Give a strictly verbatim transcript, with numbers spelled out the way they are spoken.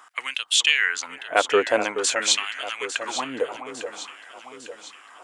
I went upstairs and, after attending to Sir Simon, I went through the window.